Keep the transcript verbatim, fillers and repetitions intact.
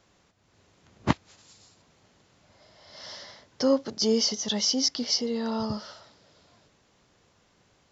топ десять российских сериалов